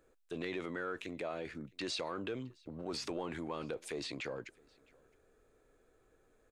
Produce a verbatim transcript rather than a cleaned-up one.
The Native American guy who disarmed him was the one who wound up facing charges.